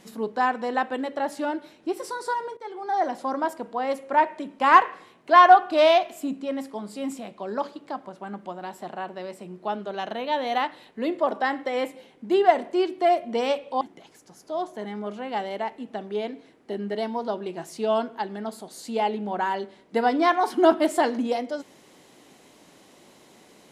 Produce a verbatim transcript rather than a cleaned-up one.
disfrutar de la penetración, y esas son solamente algunas de las formas que puedes practicar. Claro que si tienes conciencia ecológica, pues bueno, podrás cerrar de vez en cuando la regadera. Lo importante es divertirte de textos. Todos tenemos regadera y también tendremos la obligación, al menos social y moral, de bañarnos una vez al día. Entonces,